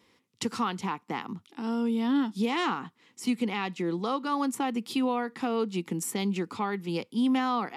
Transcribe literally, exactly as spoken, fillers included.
to contact them. Oh, yeah. Yeah. So you can add your logo inside the Q R code. You can send your card via email or